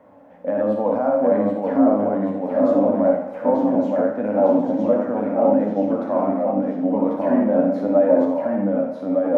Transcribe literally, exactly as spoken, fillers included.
And I was about halfway, about halfway, and so my throat constricted, and I was literally unable to talk, unable to talk, three minutes, and I had three minutes, and I